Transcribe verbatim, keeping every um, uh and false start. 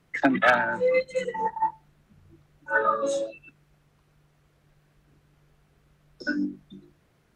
看看。